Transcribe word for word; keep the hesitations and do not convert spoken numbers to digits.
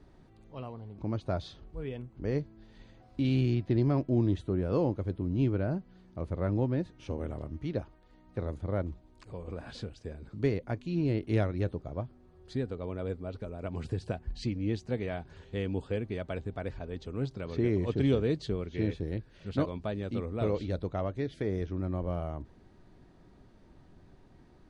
Hola, bona nit. Com estàs? Molt bé. Bé. I tenim un historiador que ha fet un llibre, el Ferran Gómez, sobre la vampira. Ferran, Ferran. Hola, Sebastián. Bé, aquí ya, ya tocaba. Sí, ya tocaba una vez más que habláramos de esta siniestra que ya eh, mujer que ya parece pareja de hecho nuestra, porque, sí, o sí, trío sí. de hecho, porque sí, sí. nos no, acompaña a todos i, los lados. Però ja tocava que es fes una nova